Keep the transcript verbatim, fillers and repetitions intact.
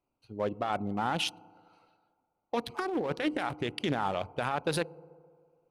vagy bármi mást, ott már volt egy játékkínálat. Tehát ezek